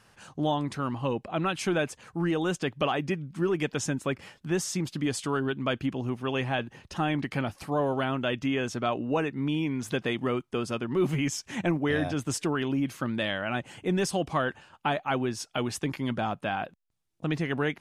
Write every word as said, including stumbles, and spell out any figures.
long-term hope. I'm not sure that's realistic, but I did really get the sense like this seems to be a story written by people who've really had time to kind of throw around ideas about what it means that they wrote those other movies and where yeah. does the story lead from there. And I, in this whole part, I, I was I was thinking about that. Let me take a break.